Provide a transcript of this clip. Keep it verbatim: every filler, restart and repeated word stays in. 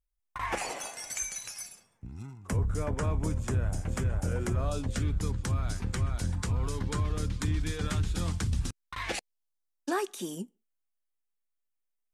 বাবু যা লাল জুতো পায় বড় বড় তীরের আসো লাইকি